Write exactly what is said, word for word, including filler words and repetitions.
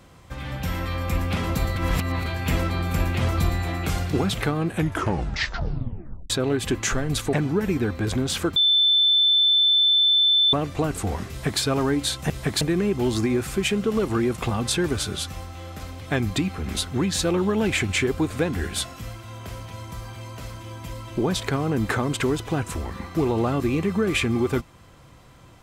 Westcon and Combs, sellers to transform and ready their business for cloud platform, accelerates and enables the efficient delivery of cloud services, and deepens reseller relationship with vendors. Westcon and Comstore's platform will allow the integration with a